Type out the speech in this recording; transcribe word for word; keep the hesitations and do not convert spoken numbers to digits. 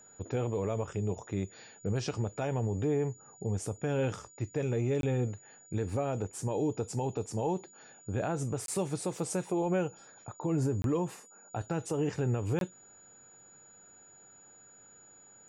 יותר בעולם החינוך, כי במשך מאתיים עמודים הוא מספר איך תיתן לילד לבד, עצמאות, עצמאות, עצמאות, ואז בסוף בסוף הספר הוא אומר, הכל זה בלוף, אתה צריך לנווט